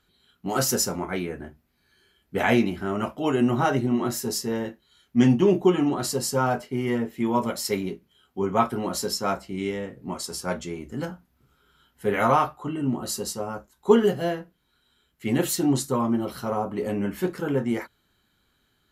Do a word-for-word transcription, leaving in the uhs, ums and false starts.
مؤسسة معينة بعينها ونقول أنه هذه المؤسسة من دون كل المؤسسات هي في وضع سيء والباقي المؤسسات هي مؤسسات جيدة. لا، في العراق كل المؤسسات كلها في نفس المستوى من الخراب، لأن الفكر الذي